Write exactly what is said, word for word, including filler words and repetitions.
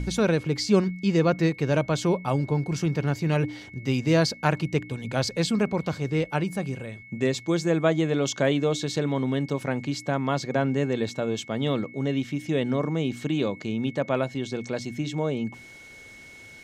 proceso de reflexión y debate que dará paso a un concurso internacional de ideas arquitectónicas. Es un reportaje de Aritz Aguirre. Después del Valle de los Caídos es el monumento franquista más grande del Estado español, un edificio enorme y frío que imita palacios del clasicismo e incluso